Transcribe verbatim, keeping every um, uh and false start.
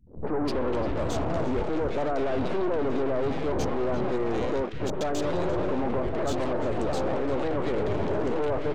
Y espero estar a la altura de lo que él ha hecho durante todos estos años como concejal de nuestra ciudad. Es lo menos que, que puedo hacer